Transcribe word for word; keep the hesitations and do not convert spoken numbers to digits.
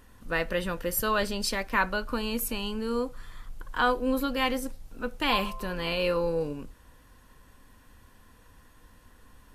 vai para João Pessoa, a gente acaba conhecendo alguns lugares perto, né? Eu